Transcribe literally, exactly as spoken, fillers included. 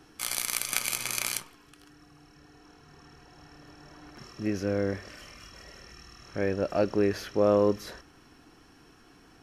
These are probably the ugliest welds